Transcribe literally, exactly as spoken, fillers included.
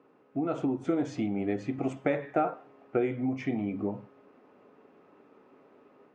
Una soluzione simile si prospetta per il Mocenigo.